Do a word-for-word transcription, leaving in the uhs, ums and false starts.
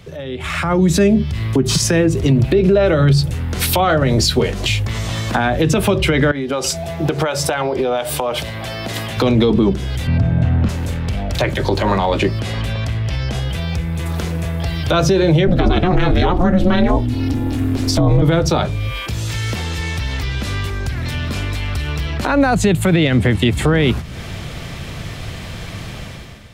A housing which says in big letters firing switch. Uh, it's a foot trigger, you just depress down with your left foot, gun go boom. Technical terminology. That's it in here because I don't have the operator's manual, so I'll move outside. And that's it for the M fifty-three.